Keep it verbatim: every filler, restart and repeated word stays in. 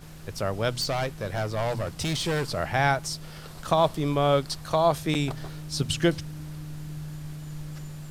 It's our website that has all of our t-shirts, our hats, coffee mugs, coffee, subscription